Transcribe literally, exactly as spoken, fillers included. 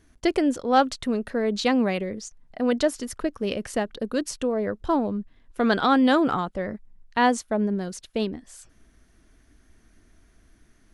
Dickens loved to encourage young writers, and would just as quickly accept a good story or poem from an unknown author as from the most famous.